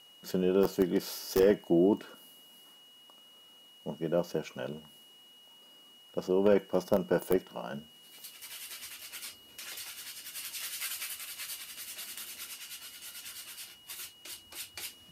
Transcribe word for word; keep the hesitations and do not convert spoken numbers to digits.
funktioniert das wirklich sehr gut und geht auch sehr schnell. Das Uhrwerk passt dann perfekt rein.